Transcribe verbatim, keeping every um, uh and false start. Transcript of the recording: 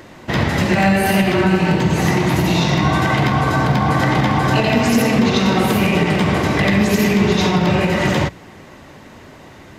Every single job is every single job is